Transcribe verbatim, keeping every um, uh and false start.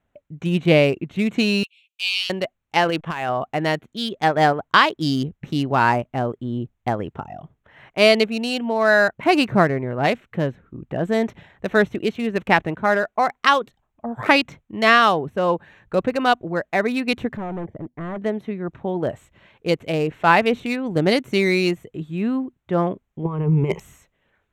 D J Juti and Ellie Pyle, and that's E L L I E P Y L E, Ellie Pyle. And if you need more Peggy Carter in your life, because who doesn't, the first two issues of Captain Carter are out right now. So go pick them up wherever you get your comics and add them to your pull list. It's a five-issue limited series you don't want to miss.